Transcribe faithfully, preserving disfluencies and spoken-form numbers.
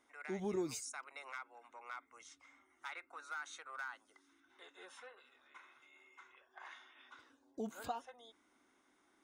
uburozi isabune nk'abombo nka buji ariko uzashira urangira ese upfa